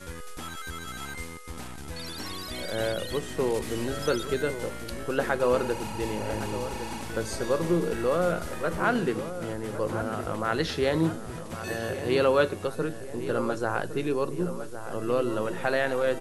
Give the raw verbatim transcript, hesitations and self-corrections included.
آه بصوا بالنسبة لكده كل حاجة واردة في الدنيا يعني، بس برضو اللي هو بتعلم يعني معلش يعني. آه هي لو وقعت اتكسرت، انت لما زعقت لي برضو اللي هو لو الحالة يعني وقعت